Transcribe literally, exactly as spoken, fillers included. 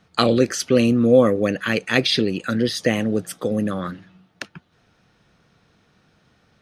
I'll explain more when I actually understand what's going on.